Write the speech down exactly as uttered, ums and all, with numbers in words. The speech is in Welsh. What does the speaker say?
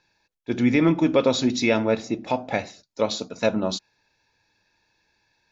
Dydw i ddim yn gwybod os wyt ti am werthu popeth dros y bythefnos.